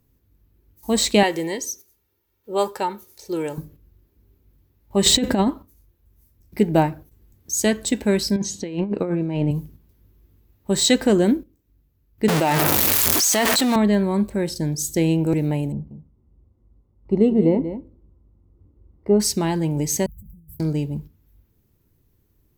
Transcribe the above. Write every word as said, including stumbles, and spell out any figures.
Hoş geldiniz. Welcome, plural. Hoşça kal. Goodbye. Said to person staying or remaining. Hoşça kalın. Goodbye. Said to more than one person staying or remaining. Güle güle. Go smilingly, said to person leaving.